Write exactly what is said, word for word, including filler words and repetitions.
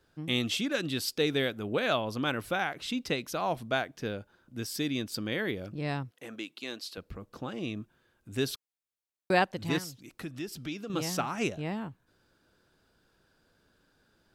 Mm-hmm. And she doesn't just stay there at the well. As a matter of fact, she takes off back to the city in Samaria yeah. and begins to proclaim this. Throughout the town. This, could this be the Messiah? Yeah. yeah.